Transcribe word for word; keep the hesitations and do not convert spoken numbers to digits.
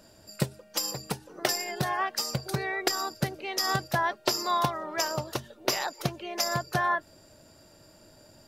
Relax, we're not thinking about tomorrow. We're thinking about